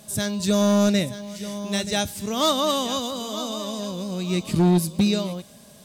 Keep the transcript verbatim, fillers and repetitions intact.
سنجان نجف را یک روز بیا